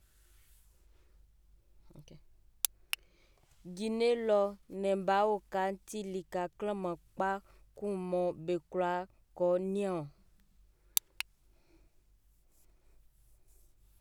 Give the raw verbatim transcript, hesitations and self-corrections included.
Ginelo nembaokan tilika klemekpa kumo bekula konio.